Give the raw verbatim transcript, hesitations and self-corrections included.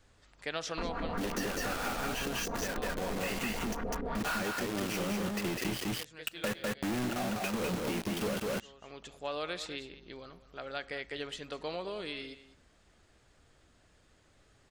Que no son nuevos. Es un estilo que, que a muchos jugadores y, y bueno, la verdad que, que yo me siento cómodo y